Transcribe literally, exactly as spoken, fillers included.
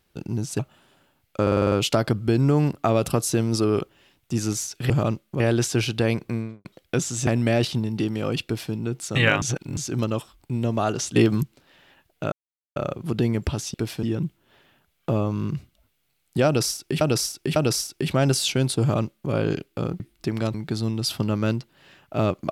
eine sehr äh, starke Bindung, aber trotzdem so dieses realistische Denken, es ist ein Märchen, in dem ihr euch befindet, sondern ja. es ist immer noch ein normales Leben, äh, wo Dinge passieren. Ähm, ja, das, ich, ja, das, ich, ja, das, ich meine, das ist schön zu hören, weil äh, dem ganzen gesundes Fundament. Äh,